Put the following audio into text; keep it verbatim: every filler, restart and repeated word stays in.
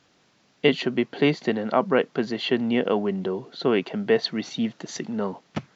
IT should be placed in an upright position near A window so IT can best receive the signal